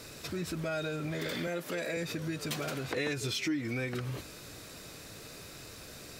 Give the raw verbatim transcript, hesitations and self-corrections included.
Streets about us, nigga. Matter of fact, ask your bitch about us. Ask the streets, nigga.